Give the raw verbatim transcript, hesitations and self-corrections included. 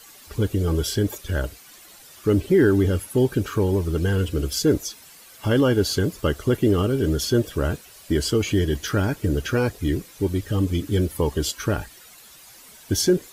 clicking on the Synth tab. From here, we have full control over the management of synths. Highlight a synth by clicking on it in the synth rack. The associated track in the track view will become the in-focus track. The synth